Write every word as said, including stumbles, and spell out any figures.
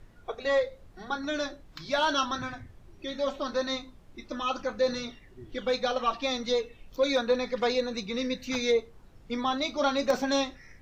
अगले मनन या ना मनन, कई दोस्त होंदे ने इतमाद करते ने कि भाई गल वाकई इंजे, कोई होंदे ने कि भाई इन्हां दी गिणी मिथी हुई है। ईमानी कुरानी दसने